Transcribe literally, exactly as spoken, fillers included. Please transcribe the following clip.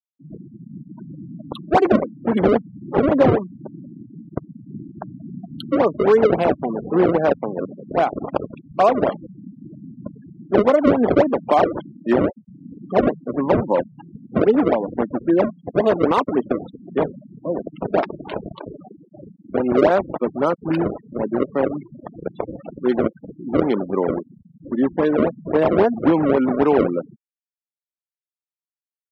Let it go. Look at this. Let it go. Oh, three and a half on it. Three and a half on it. Yeah. I like that. Well, what are they in the stable? Five? Yeah. Oh, it's a Volvo. What is it all? Like you see that? They have monopoly things. Yeah. Oh, yeah. And last but not least, my dear friend, we got Jungenbräu. Would you say that? Yeah, what? Jungenbräu.